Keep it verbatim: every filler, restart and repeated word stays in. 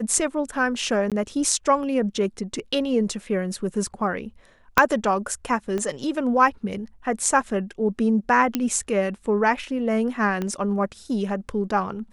had several times shown that he strongly objected to any interference with his quarry. Other dogs, Kaffirs, and even white men had suffered or been badly scared for rashly laying hands on what he had pulled down.